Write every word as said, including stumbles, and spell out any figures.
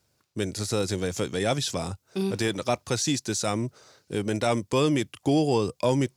Men så sad jeg og tænkte, hvad, hvad jeg vil svare. Mm. Og det er ret præcis det samme. Men der er både mit gode råd og mit